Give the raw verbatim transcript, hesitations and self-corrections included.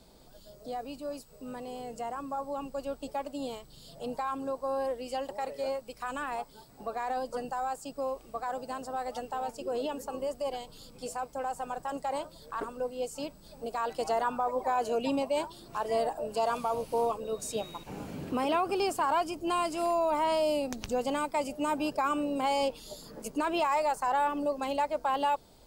कि अभी जो इस माने जयराम बाबू हमको जो टिकट दिए हैं इनका हम लोग को रिजल्ट करके दिखाना है। बोकारो जनतावासी को, बोकारो विधानसभा के जनतावासी को यही हम संदेश दे रहे हैं कि सब थोड़ा समर्थन करें और हम लोग ये सीट निकाल के जयराम बाबू का झोली में दें और जयराम बाबू को हम लोग सीएम बनाएं। महिलाओं के लिए सारा जितना जो है योजना का जितना भी काम है, जितना भी आएगा सारा हम लोग महिला के पहला